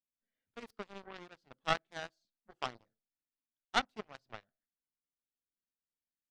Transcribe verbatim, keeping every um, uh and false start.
Basically, anywhere you listen to podcasts, we'll find you. I'm Tim Westmeyer.